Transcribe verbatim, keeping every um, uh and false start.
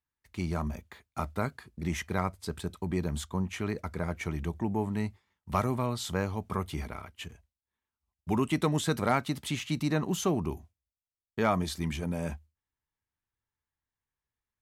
Kyjamek. A tak, když krátce před obědem skončili a kráčeli do klubovny, varoval svého protihráče. Budu ti to muset vrátit příští týden u soudu. Já myslím, že ne.